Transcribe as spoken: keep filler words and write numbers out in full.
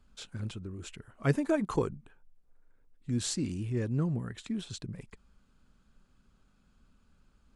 answered the rooster. "I think I could." You see, he had no more excuses to make.